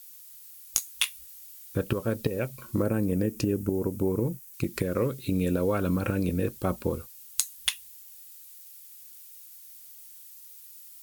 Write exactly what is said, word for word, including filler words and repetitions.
Latuke adek ma rangine tye buruburu kiketo i nge lawala ma rangine purple.